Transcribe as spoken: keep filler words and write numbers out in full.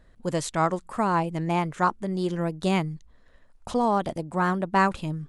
With a startled cry, the man dropped the needler again, clawed at the ground about him,